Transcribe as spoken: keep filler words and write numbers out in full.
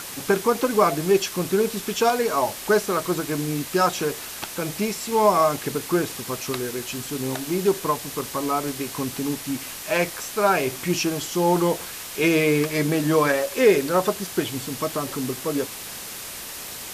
Per quanto riguarda invece i contenuti speciali, oh, questa è la cosa che mi piace tantissimo, anche per questo faccio le recensioni in un video, proprio per parlare dei contenuti extra, e più ce ne sono e, e meglio è. E nella fattispecie mi sono fatto anche un bel po' di